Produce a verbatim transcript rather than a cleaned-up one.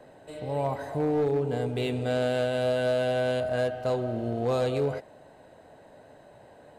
يفرحون بما أتوا ويحبون